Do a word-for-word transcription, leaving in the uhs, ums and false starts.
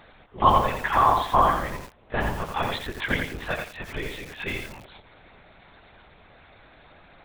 Marvin Carr's firing then have hosted three consecutive losing seasons.